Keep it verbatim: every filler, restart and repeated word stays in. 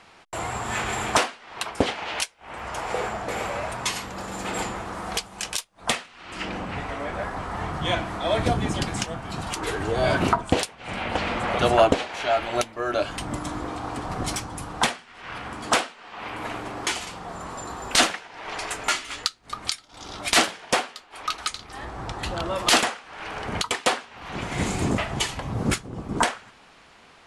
Yeah, I like how these are constructed. Yeah. Double up shot in Limberta. I love my